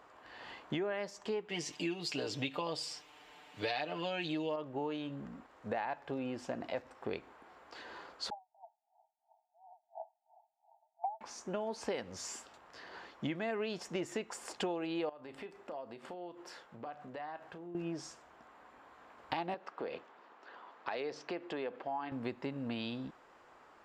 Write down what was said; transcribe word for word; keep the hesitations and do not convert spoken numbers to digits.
Your escape is useless because wherever you are going, that too is an earthquake. So it makes no sense. You may reach the sixth story or the fifth or the fourth, but that too is an earthquake. I escape to a point within me